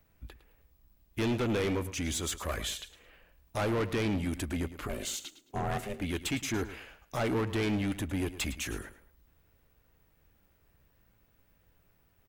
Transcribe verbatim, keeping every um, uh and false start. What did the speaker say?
In the name of Jesus Christ, I ordain you to be a priest, or if you be a teacher, I ordain you to be a teacher.